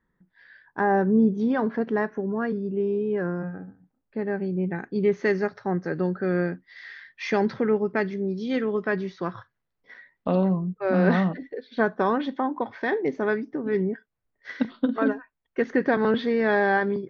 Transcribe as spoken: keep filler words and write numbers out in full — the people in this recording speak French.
À midi, en fait, là, pour moi, il est... euh, quelle heure il est là? Il est seize heures trente. Donc, euh, je suis entre le repas du midi et le repas du soir. Oh, Euh, ah. j'attends, j'ai pas encore faim, mais ça va vite venir. Voilà. Qu'est-ce que tu as mangé euh, à, mi-